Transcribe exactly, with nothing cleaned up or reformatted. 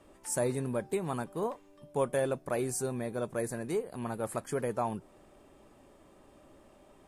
సైజుని బట్టి మనకు పొట్టేళ్ల ప్రైస్, మేకల ప్రైస్ అనేది మనకు ఫ్లక్చువేట్ అవుతా ఉంటుంది.